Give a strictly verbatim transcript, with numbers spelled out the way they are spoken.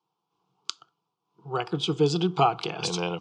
Records Revisited podcast. And then